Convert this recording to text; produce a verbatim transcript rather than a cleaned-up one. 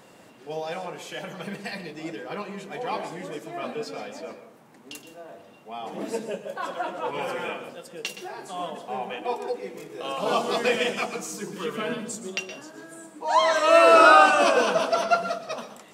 Well, I don't want to shatter my magnet either. I don't usually. I drop it usually from about this high. So. Wow. That's good. Oh, oh man. Oh, oh, oh man. That was super. Oh!